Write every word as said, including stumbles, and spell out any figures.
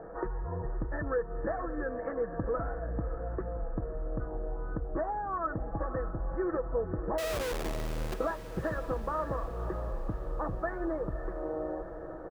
and rebellion in his blood. Born from his beautiful soul, Black Panther mama, a phoenix.